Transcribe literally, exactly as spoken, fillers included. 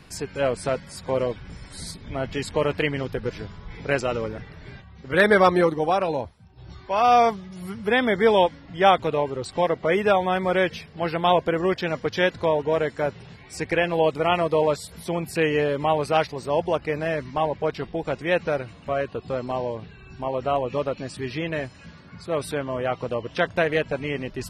Evo sad skoro, znači skoro tri minute brže. Prezadovoljan. Vreme vam je odgovaralo? Pa vreme je bilo jako dobro, skoro pa idealno, ajmo reći. Možda malo prevruće na početku, ali gore kad se krenulo od vrana dola, sunce je malo zašlo za oblake, ne, malo počeo puhat vjetar, pa eto, to je malo, malo dalo dodatne svježine. Sve u svemu jako dobro. Čak taj vjetar nije niti